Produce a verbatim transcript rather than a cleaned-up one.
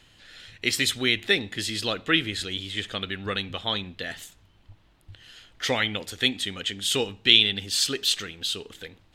it's this weird thing, because he's like, previously, he's just kind of been running behind death, trying not to think too much, and sort of being in his slipstream sort of thing.